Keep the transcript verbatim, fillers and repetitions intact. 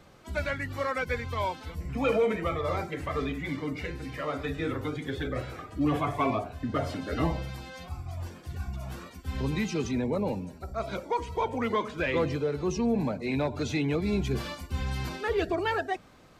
dell'incorona di Tokyo. Due uomini vanno davanti e fanno dei giri concentrici avanti e dietro, così che sembra una farfalla impazzita, no? Condicio sine qua non. Vox populi vox dei. Cogito ergo sum e in hoc signo vince. Meglio tornare a